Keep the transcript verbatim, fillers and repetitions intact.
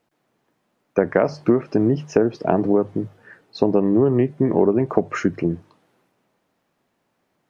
Der Gast durfte nicht selbst antworten, sondern nur nicken oder den Kopf schütteln.